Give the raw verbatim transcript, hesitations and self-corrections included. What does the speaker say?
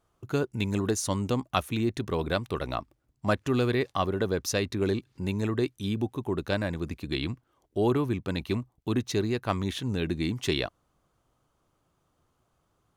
നിങ്ങൾക്ക് നിങ്ങളുടെ സ്വന്തം അഫിലിയേറ്റ് പ്രോഗ്രാം തുടങ്ങാം, മറ്റുള്ളവരെ അവരുടെ വെബ്സൈറ്റുകളിൽ നിങ്ങളുടെ ഇ ബുക്ക് കൊടുക്കാൻ അനുവദിക്കുകയും ഓരോ വിൽപ്പനയ്ക്കും ഒരു ചെറിയ കമ്മീഷൻ നേടുകയും ചെയ്യാം.